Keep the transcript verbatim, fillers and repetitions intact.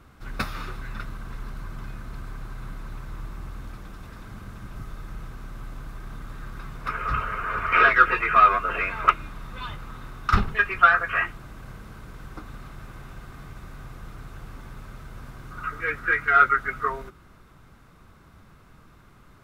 Tanker fifty-five on the scene. fifty-five, okay. You guys take hazard control.